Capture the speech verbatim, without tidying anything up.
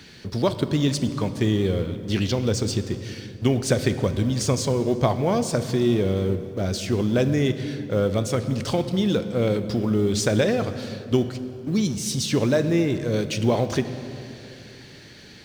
pouvoir te payer le SMIC quand tu es euh, dirigeant de la société. Donc ça fait quoi, deux mille cinq cents euros par mois, ça fait euh, bah, sur l'année euh, vingt-cinq mille, trente mille euh, pour le salaire. Donc oui, si sur l'année euh, tu dois rentrer